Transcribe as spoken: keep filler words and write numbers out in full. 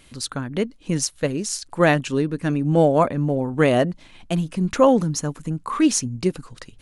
described it, his face gradually becoming more and more red, and he controlled himself with increasing difficulty.